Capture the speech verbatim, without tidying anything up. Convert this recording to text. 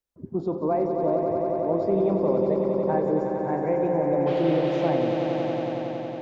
who supervised by Mausoleum Project, has his handwriting on the mausoleum sign.